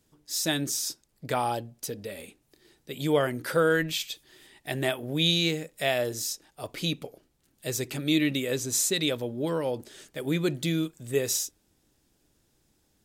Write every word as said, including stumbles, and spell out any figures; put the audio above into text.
sense God today, that you are encouraged, and that we as a people, as a community, as a city, of a world, that we would do this